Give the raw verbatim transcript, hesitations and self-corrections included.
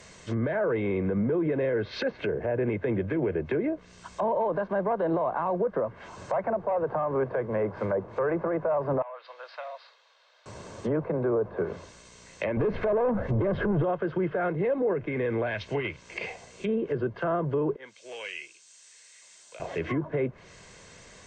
marrying the millionaire's sister had anything to do with it, do you? Oh, oh, that's my brother-in-law, Al Woodruff. If I can apply the Tom Booth techniques and make thirty-three thousand dollars on this house, you can do it too. And this fellow, guess whose office we found him working in last week? He is a Tom Booth employee. Well, if you pay